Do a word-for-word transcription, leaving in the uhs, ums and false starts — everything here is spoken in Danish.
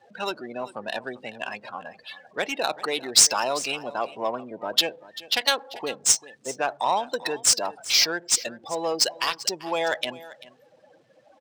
Pellegrino from Everything Iconic. Ready to upgrade your style game without blowing your budget? Check out Quince. They've got all the good stuff, shirts and polos, activewear, and